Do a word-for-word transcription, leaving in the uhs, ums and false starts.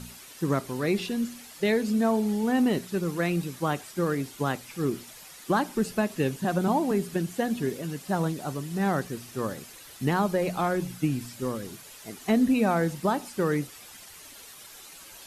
To reparations, there's no limit to the range of Black stories, Black truth. Black perspectives haven't always been centered in the telling of America's story. Now they are the story. And N P R's Black Stories